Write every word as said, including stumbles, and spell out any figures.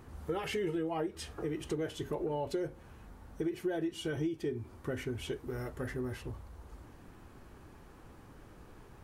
But that's usually white if it's domestic hot water. If it's red, it's a heating pressure uh, pressure vessel.